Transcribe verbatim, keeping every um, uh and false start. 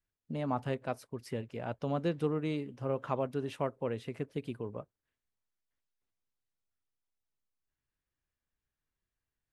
নিয়ে মাথায় কাজ করছি আর কি। আর তোমাদের জরুরি ধরো খাবার যদি শর্ট পড়ে সেক্ষেত্রে কি করবা?